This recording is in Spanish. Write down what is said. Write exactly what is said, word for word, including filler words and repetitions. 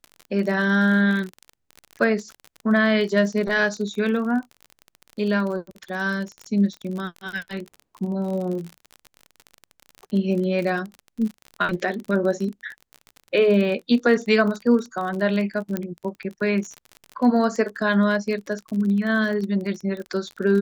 Era, pues, una de ellas era socióloga y la otra, si no estoy mal, como ingeniera ambiental o algo así. Eh, y pues digamos que buscaban darle como el enfoque pues como cercano a ciertas comunidades, vender ciertos productos